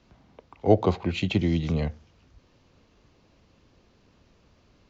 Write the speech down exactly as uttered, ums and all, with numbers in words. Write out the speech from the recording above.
окко включи телевидение